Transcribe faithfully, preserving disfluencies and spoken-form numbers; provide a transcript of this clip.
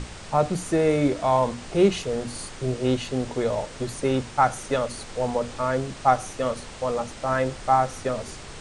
how to say um, patience in Haitian Creole. You say patience one more time, patience one last time, patience.